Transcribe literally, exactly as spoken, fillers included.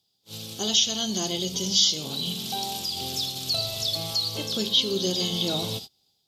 a lasciare andare le tensioni e poi chiudere gli occhi